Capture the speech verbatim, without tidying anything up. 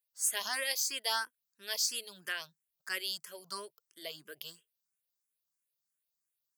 ꯁꯍꯔ ꯑꯁꯤꯗ ꯉꯁꯤ ꯅꯨꯡꯗꯥꯡ ꯀꯔꯤ ꯊꯧꯗꯣꯛ ꯂꯩꯕꯒꯦ?